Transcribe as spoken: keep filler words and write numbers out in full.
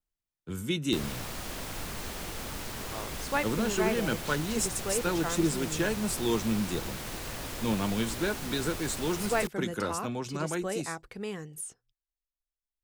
Введение. В наше время поесть стало чрезвычайно сложным делом. Но, на мой взгляд, без этой сложности прекрасно можно обойтись.